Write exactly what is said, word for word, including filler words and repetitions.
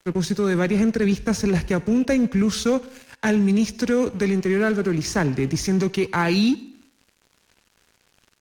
a propósito de varias entrevistas en las que apunta incluso al ministro del Interior, Álvaro Elizalde, diciendo que ahí